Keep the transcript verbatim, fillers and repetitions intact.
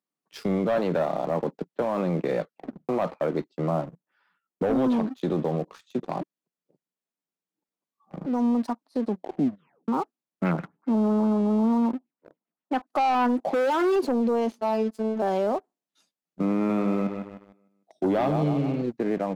중간이다라고 특정하는 게 약간마다 다르겠지만 너무 음. 작지도 너무 크지도 않아. 너무 작지도 않아? 응. 음, 약간 고양이 정도의 사이즈인가요? 음, 고양이들이랑